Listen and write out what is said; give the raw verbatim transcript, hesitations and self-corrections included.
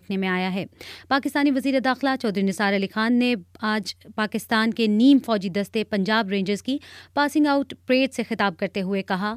देखने में आया है। पाकिस्तानी वज़ीर दाखिला चौधरी निसार अली खान ने आज पाकिस्तान के नीम फौजी दस्ते पंजाब रेंजर्स की पासिंग आउट परेड से खिताब करते हुए कहा,